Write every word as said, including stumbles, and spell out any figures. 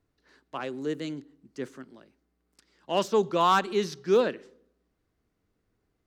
by living differently. Also, God is good.